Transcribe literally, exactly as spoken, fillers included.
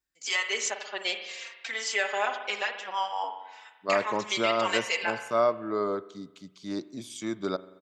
d'y aller, ça prenait plusieurs heures. Et là, durant Bah, quand quarante tu minutes, as un on était là. responsable euh, qui, qui, qui est issu de la